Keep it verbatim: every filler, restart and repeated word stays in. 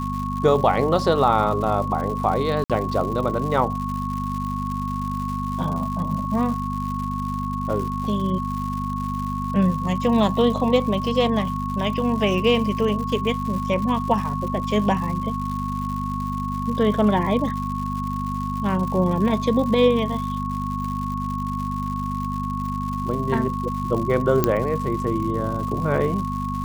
Cơ bản nó sẽ là là bạn phải dàn trận để mà đánh nhau. Ờ, ờ, ha. Ừ. Thì ừ, nói chung là tôi không biết mấy cái game này. Nói chung về game thì tôi cũng chỉ biết chém hoa quả với cả chơi bài thôi. Tôi con gái mà. À, cùng lắm là chơi búp bê thôi. Mấy à. dòng game đơn giản ấy thì thì cũng hay.